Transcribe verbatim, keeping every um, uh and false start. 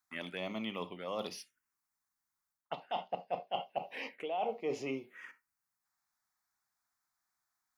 Ni el D M ni los jugadores. Claro que sí.